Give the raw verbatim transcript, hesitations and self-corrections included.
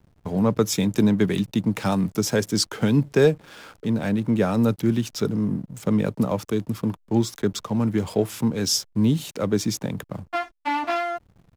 Corona-Patientinnen bewältigen kann. Das heißt, es könnte in einigen Jahren natürlich zu einem vermehrten Auftreten von Brustkrebs kommen. Wir hoffen es nicht, aber es ist denkbar.